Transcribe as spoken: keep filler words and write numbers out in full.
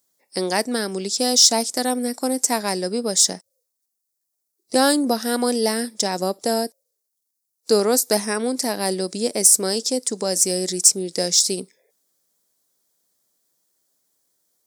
انقدر معمولی که شک دارم نکنه تقلبی باشه. داین با همان لحن جواب داد: درست به همون تقلبی اسمایی که تو بازیای ریتمیر داشتین.